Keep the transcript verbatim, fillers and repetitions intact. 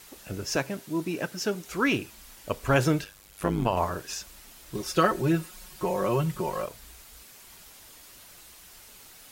And the second will be episode three, A Present from Mars. We'll start with Goro and Goro.